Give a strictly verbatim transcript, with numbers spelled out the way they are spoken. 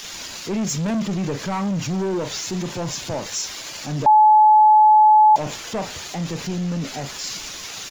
It is meant to be the crown jewel of Singapore sports and the of top entertainment acts.